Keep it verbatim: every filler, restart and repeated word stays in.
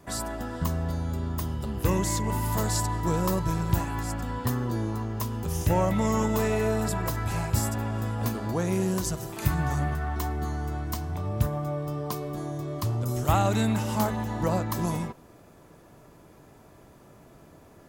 And those who are first will be last. The former ways will have passed, and the ways of the kingdom. The proud in heart brought low.